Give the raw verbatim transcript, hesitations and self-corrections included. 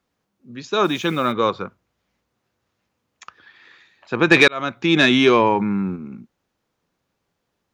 Vi stavo dicendo una cosa. Sapete che la mattina io mh,